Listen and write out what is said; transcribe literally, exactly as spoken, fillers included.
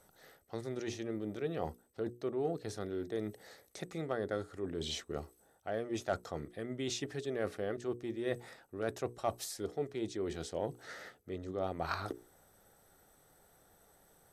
방송 들으시는 분들은요, 별도로 개설된 채팅방에다가 글 올려주시고요. 아이엠비씨 닷컴, 엠비씨 표준 에프엠, 조피디의 레트로 팝스 홈페이지에 오셔서 메뉴가 막